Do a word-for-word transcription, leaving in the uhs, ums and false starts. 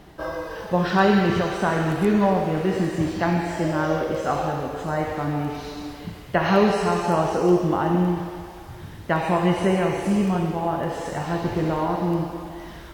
Wahrscheinlich auch seine Jünger, wir wissen es nicht ganz genau, ist auch aber zweitrangig. Der Hausherr saß oben an, der Pharisäer Simon war es, er hatte geladen